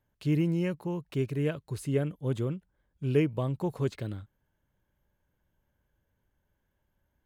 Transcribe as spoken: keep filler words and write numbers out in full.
ᱠᱤᱨᱤᱧᱤᱭᱟᱹ ᱠᱚ ᱠᱮᱠ ᱨᱮᱭᱟᱜ ᱠᱩᱥᱤᱭᱟᱱ ᱳᱡᱚᱱ ᱞᱟᱹᱭ ᱵᱟᱝ ᱠᱚ ᱠᱷᱚᱡ ᱠᱟᱱᱟ ᱾